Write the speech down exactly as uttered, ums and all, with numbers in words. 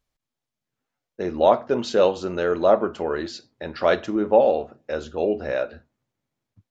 They locked themselves in their laboratories and tried to evolve, as Gold had.